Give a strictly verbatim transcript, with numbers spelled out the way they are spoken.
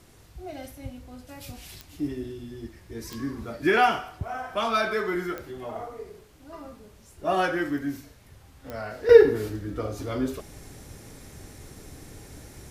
Mais laissez, il pose pas quoi. Il c'est lui. Gérard, pas va te dire. Pas va te dire. Ouais, c'est la même histoire.